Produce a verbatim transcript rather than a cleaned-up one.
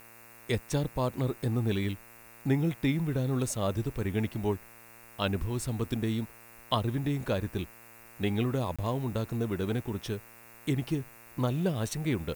H R partner എന്ന നിലയിൽ, നിങ്ങൾ ടീം വിടാനുള്ള സാധ്യത പരിഗണിക്കുമ്പോൾ, അനുഭവസമ്പത്തിന്റെയും അറിവിന്റെയും കാര്യത്തിൽ നിങ്ങളുടെ അഭാവമുണ്ടാക്കുന്ന വിടവിനെക്കുറിച്ച് എനിക്ക് നല്ല ആശങ്കയുണ്ട്.